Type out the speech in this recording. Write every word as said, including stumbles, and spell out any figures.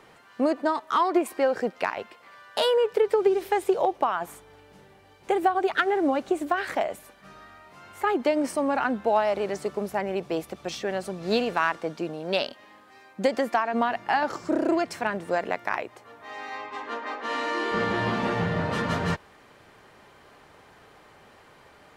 moet na al die speelgoed kyk en die troeteldierevisie oppas, terwyl die ander maatjies weg is. Sy dink sommer aan baie redes hoekom sy nie die beste persoon is om hierdie werk te doen nie, nee. Dit is darem maar 'n groot verantwoordelikheid.